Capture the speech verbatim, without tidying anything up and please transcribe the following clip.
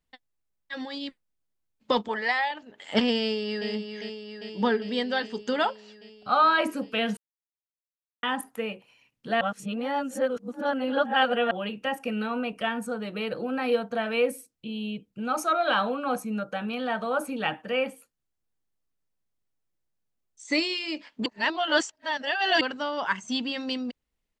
muy popular, eh, Volviendo al Futuro. Ay, súper. La cine son los favoritas que no me canso de ver una y otra vez, y no solo la uno, sino también la dos y la tres. Sí, ganamos los Andrea, me lo recuerdo así bien, bien, bien.